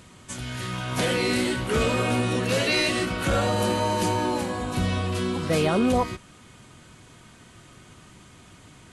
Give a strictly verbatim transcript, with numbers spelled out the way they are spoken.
Let it grow, let it grow. They unlock